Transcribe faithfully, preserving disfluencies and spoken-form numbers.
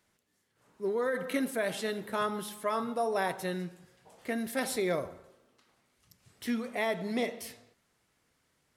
The word confession comes from the Latin confessio, to admit.